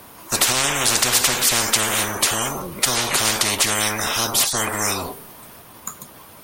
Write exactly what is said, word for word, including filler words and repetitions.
The town was a district centre in Tyrone County during Habsburg rule.